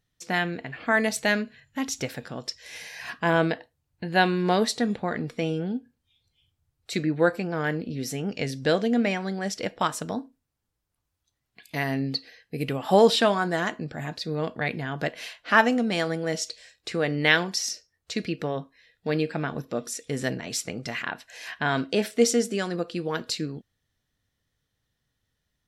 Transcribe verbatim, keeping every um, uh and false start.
them and harness them, that's difficult. Um, the most important thing to be working on using is building a mailing list if possible. And we could do a whole show on that, and perhaps we won't right now, but having a mailing list to announce to people when you come out with books is a nice thing to have. Um, if this is the only book you want to